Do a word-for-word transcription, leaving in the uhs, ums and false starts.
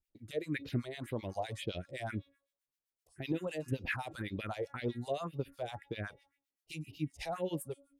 getting the command from Elisha. And I know what ends up happening, but I, I love the fact that he, he tells the